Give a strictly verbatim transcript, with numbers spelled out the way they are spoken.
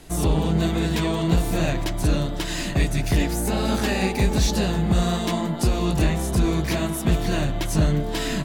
So ne Million Effekte, ey, die krebserregende Stimme, und du denkst, du kannst mich plätten.